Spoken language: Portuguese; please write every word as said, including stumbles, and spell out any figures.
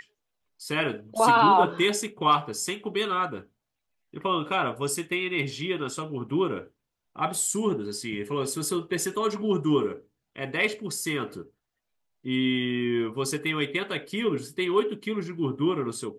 Sério, Uau. segunda, terça e quarta, sem comer nada. Ele falando, cara, você tem energia na sua gordura absurdas, assim. Ele falou, se o seu percentual de gordura é dez por cento e você tem oitenta quilos, você tem oito quilos de gordura no seu